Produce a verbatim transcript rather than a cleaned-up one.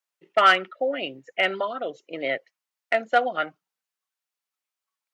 find coins and models in it, and so on.